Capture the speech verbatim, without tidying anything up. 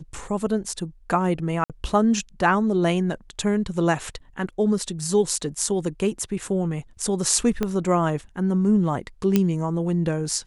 Providence to guide me, I plunged down the lane that turned to the left, and almost exhausted saw the gates before me, saw the sweep of the drive, and the moonlight gleaming on the windows.